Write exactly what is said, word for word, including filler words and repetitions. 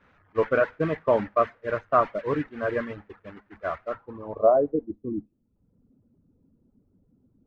L'operazione Compass era stata originariamente pianificata come un raid di soli